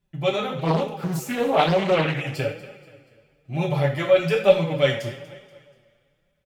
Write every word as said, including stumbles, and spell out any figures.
ଜୀବନରେ ବହୁତ ଖୁସି ଆଉ ଆନନ୍ଦ ଆଣିଦେଇଛ। ମୁଁ ଭାଗ୍ୟବାନ ଯେ ତମକୁ ପାଇଛି।